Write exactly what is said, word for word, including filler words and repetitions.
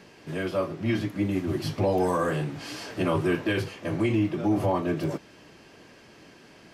And there's other music we need to explore, and you know, there, there's and we need to move on into the